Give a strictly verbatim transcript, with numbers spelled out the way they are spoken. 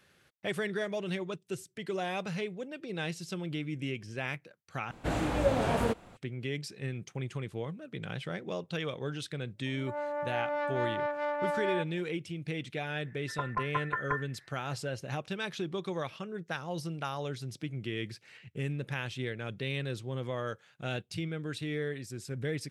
Hey friend, Graham Baldwin here with the Speaker Lab. Hey, wouldn't it be nice if someone gave you the exact process speaking gigs in twenty twenty-four? That'd be nice, right? Well, I'll tell you what, we're just going to do that for you. We've created a new eighteen page guide based on Dan Irvin's process that helped him actually book over one hundred thousand dollars in speaking gigs in the past year. Now, Dan is one of our uh, team members here. He's a very successful